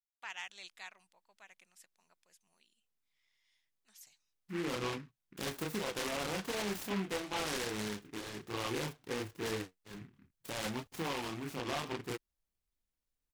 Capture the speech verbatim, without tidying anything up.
pararle el carro un poco para que no se ponga pues muy, no sé. Sí, bueno, este, fíjate, la verdad es que es un tema de, de todavía este, o sea, mucho, mucho hablado porque